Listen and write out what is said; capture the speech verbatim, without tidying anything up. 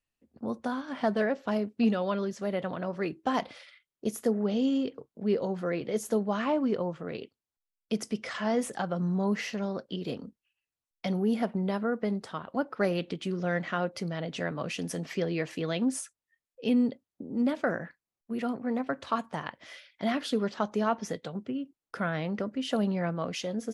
Well, duh, Heather, if I, you know, want to lose weight, I don't want to overeat. But it's the way we overeat. It's the why we overeat. It's because of emotional eating. And we have never been taught. What grade did you learn how to manage your emotions and feel your feelings? In never. We don't, we're never taught that. And actually we're taught the opposite. Don't be crying. Don't be showing your emotions.